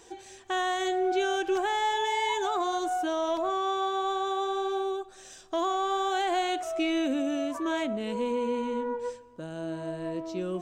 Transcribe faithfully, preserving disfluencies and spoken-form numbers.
and your dwelling also. Oh, excuse my name, but you'll